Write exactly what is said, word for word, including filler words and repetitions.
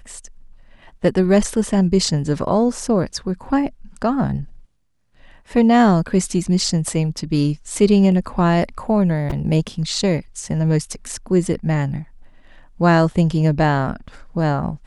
that the restless ambitions of all sorts were quite gone. For now, Christie's mission seemed to be sitting in a quiet corner and making shirts in the most exquisite manner, while thinking about, well,